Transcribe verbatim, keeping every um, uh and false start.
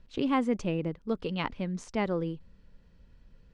She hesitated, looking at him steadily.